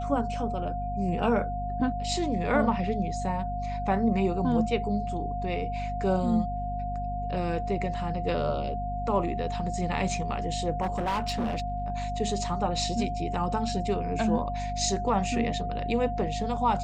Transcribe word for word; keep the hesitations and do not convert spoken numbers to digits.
突然跳到了女二，是女二吗？还是女三？反正里面有个魔界公主，对，跟、嗯、呃，对，跟她那个道侣的他们之间的爱情嘛，就是包括拉扯。就是长达了十几集，然后当时就有人说是灌水啊什么的，因为本身的话